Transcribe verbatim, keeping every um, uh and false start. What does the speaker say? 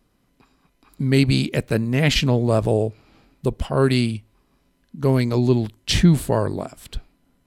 maybe at the national level, the party going a little too far left.